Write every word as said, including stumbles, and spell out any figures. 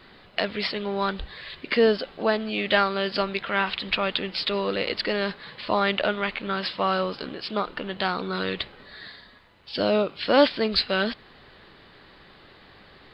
every single one, because when you download ZombieCraft and try to install it, it's gonna find unrecognized files and it's not gonna download. So first things first,